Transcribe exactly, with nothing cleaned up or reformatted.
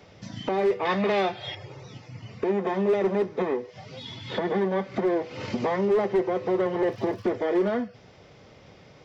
তাই আমরা এই বাংলার মধ্যে শুধুমাত্র বাংলাকে বাধ্যতামূলক করতে পারি না,